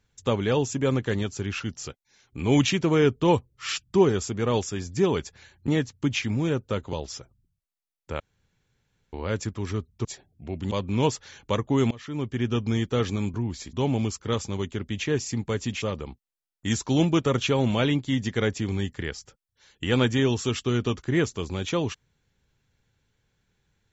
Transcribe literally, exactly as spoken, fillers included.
Заставлял себя, наконец, решиться. Но учитывая то, что я собирался сделать, нет, почему я так вался. Так, хватит уже тут. Бубню под нос, паркуя машину перед одноэтажным бруси, домом из красного кирпича с симпатичным садом. Из клумбы торчал маленький декоративный крест. Я надеялся, что этот крест означал, что